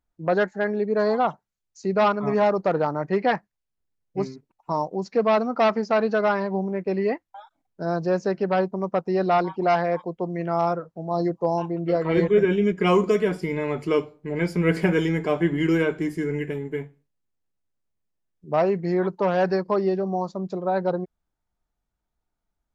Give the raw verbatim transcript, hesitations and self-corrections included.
Budget friendly भी रहेगा। सीधा आनंद हाँ। विहार उतर जाना, ठीक है। उस हम्म। हाँ, उसके बाद में काफी सारी जगह हैं घूमने के लिए। अ, जैसे कि भाई तुम्हें पता ही है, लाल किला है, कुतुब मीनार, हुमायूं टॉम्ब, इंडिया भाई पूरे गेट। दिल्ली में क्राउड का क्या सीन है? मतलब मैंने सुन रखा है दिल्ली में काफी भीड़ हो जाती है सीजन के टाइम पे। भाई भीड़ तो है, देखो ये जो मौसम चल रहा है गर्मी